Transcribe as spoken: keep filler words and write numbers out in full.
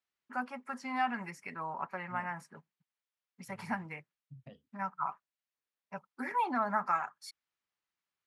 崖っぷちにあるんですけど、当たり前はい。なんですけど、岬なんで。はい。なんか、やっぱ海のなんか、